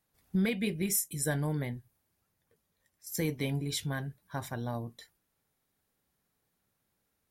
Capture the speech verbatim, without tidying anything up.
"Maybe this is an omen," said the Englishman half aloud.